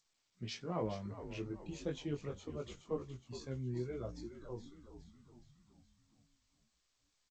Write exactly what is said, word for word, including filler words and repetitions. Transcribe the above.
Myślałam, żeby pisać i opracować w formie pisemnej relacje tych osób.